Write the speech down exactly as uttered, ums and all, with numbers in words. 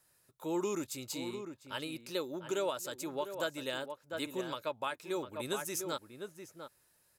कडू रूचीचीं आनी इतल्या उग्र वासाचीं वखदां दिल्यांत देखून म्हाका बाटल्यो उगडीनच दिसना.